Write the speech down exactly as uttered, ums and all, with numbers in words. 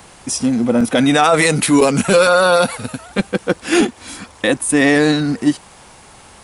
bisschen über deine Skandinavien-Touren erzählen. Ich